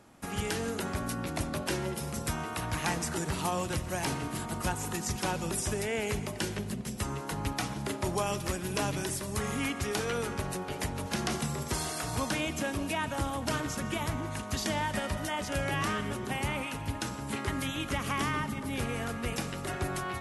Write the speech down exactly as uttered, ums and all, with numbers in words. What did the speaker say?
Hands could hold a prayer across this troubled sea. A world with lovers we do. We'll be together once again to share the pleasure and the pain. I need to have you near me.